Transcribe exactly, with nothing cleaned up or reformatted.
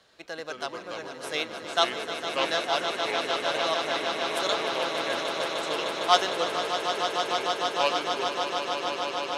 தலைவர் தமிழ்மகன் ஹுசைன் அதில்